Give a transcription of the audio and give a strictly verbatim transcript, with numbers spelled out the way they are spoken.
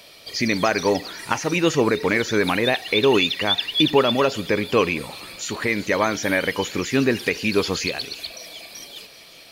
Sin embargo, ha sabido sobreponerse de manera heroica y por amor a su territorio. Su gente avanza en la reconstrucción del tejido social.